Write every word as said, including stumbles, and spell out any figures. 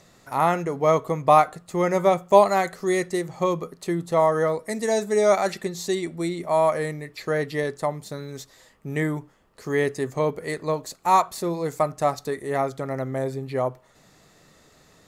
And welcome back to another Fortnite Creative Hub tutorial. In today's video, as you can see, we are in Trey J Thompson's new Creative Hub. It looks absolutely fantastic. He has done an amazing job.